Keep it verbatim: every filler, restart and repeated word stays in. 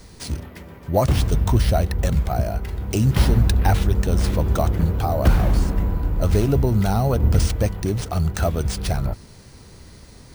Watch the Kushite Empire, ancient Africa's forgotten powerhouse. Available now at Perspectives Uncovered's channel.